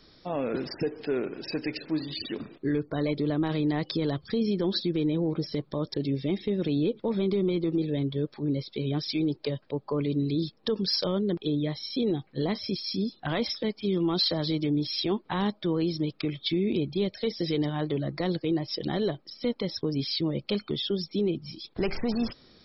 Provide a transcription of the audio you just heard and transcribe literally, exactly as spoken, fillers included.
Cette, cette exposition. Le Palais de la Marina, qui est la présidence du Bénin, ouvre ses portes du vingt février au vingt-deux mai deux mille vingt-deux pour une expérience unique. Pour Colin Lee Thompson et Yacine Lassissi, respectivement chargés de mission Art, Tourisme et Culture et directrice générale de la Galerie nationale, cette exposition est quelque chose d'inédit. L'exposition